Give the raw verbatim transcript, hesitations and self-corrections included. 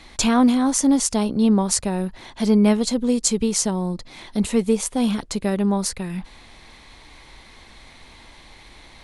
townhouse and estate near Moscow had inevitably to be sold, and for this they had to go to Moscow.